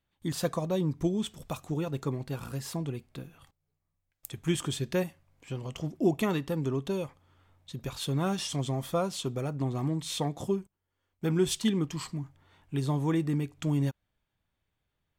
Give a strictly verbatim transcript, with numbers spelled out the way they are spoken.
il s'accorda une pause pour parcourir des commentaires récents de lecteurs. C'est plus ce que c'était, je ne retrouve aucun des thèmes de l'auteur. Ces personnages, sans emphase, se baladent dans un monde sans creux. Même le style me touche moins, les envolées d'émectons énervés.